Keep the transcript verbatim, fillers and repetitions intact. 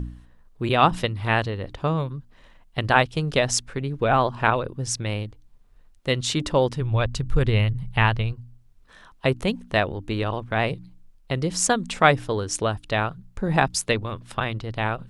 We often had it at home, and I can guess pretty well how it was made." Then she told him what to put in, adding, "I think that will be all right, and if some trifle is left out, perhaps they won't find it out."